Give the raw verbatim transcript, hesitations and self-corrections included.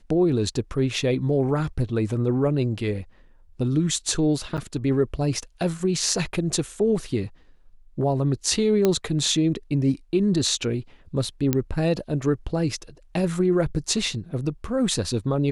boilers depreciate more rapidly than the running gear. The loose tools have to be replaced every second to fourth year, while the materials consumed in the industry must be repaired and replaced at every repetition of the process of manufacture.